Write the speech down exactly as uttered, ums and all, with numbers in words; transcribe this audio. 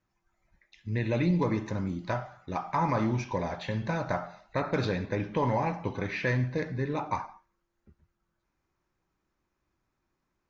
Nella lingua vietnamita la A maiuscola accentata rappresenta il tono alto crescente della A.